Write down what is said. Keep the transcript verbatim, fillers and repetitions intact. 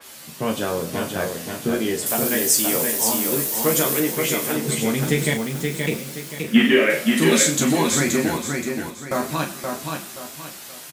Projalo, Projalo, is founder and C E O. Projalo, really appreciate it this morning. Take care. Morning, take care. You do it. You do it. To listen to more great, more great, our pod, our pod, our pod.